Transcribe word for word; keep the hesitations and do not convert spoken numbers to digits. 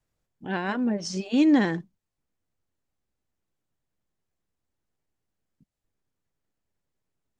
Ah, imagina.